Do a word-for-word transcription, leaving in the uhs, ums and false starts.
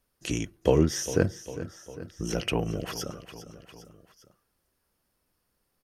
W Polsce, zaczął mówca.